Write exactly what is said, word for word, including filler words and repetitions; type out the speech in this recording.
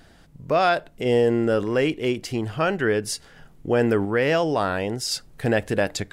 But in the late eighteen hundreds, when the rail lines connected at